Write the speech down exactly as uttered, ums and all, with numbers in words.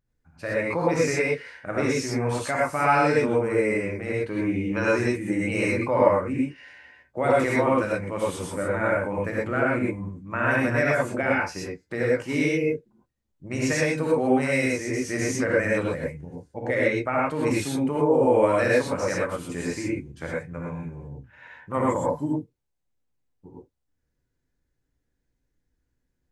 Cioè, è come se avessi uno scaffale dove metto i vasetti dei miei ricordi. Qualche volta mi posso soffermare a contemplarli, ma in maniera fugace, perché mi sento come se stessi perdendo tempo. Ok, patto vissuto, adesso passiamo al successivo. Cioè, non, non lo so, tu...